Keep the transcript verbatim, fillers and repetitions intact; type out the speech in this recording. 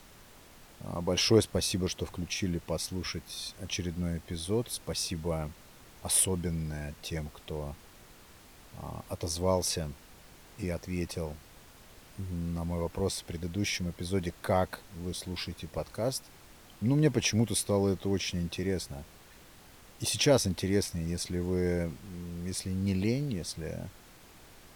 Большое спасибо, что включили послушать очередной эпизод. Спасибо особенное тем, кто отозвался и ответил на мой вопрос в предыдущем эпизоде, как вы слушаете подкаст. Ну, мне почему-то стало это очень интересно. И сейчас интересно, если вы, если не лень, если